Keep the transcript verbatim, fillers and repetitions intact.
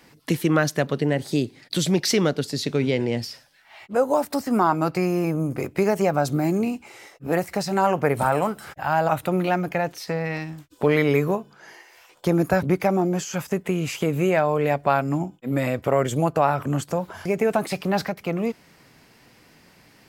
Τι θυμάστε από την αρχή του σμιξίματος της οικογένειας? Εγώ αυτό θυμάμαι, ότι πήγα διαβασμένη, βρέθηκα σε ένα άλλο περιβάλλον, αλλά αυτό μιλάμε κράτησε πολύ λίγο. Και μετά μπήκαμε αμέσως σε αυτή τη σχεδία όλοι απάνω, με προορισμό το άγνωστο. Γιατί όταν ξεκινάς κάτι καινούριο,